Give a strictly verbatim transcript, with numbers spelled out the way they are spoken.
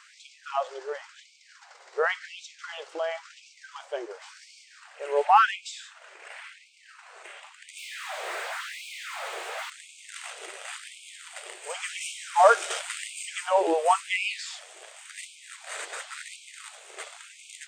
fifteen thousand degrees. Very concentrated flame with my fingers. In robotics, we can be hard, we can do it with one piece.